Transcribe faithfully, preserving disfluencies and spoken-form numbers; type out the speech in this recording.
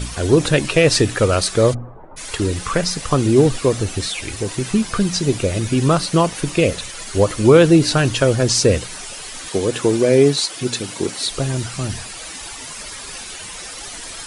I will take care, said Carrasco, to impress upon the author of the history that if he prints it again, he must not forget what worthy Sancho has said, for it will raise it a good span higher.